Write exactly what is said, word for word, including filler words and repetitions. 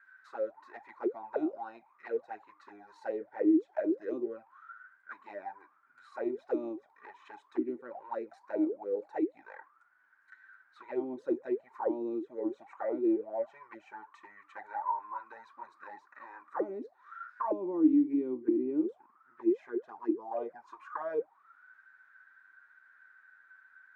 So if you click on that link, it'll take you to the same page as the other one. Again, same stuff, it's just two different links that will take you there. So again, we'll say thank you for all those who are subscribed and watching. Be sure to check it out on Mondays, Wednesdays, and Fridays for all of our Yu-Gi-Oh videos. Be sure to leave a like and subscribe.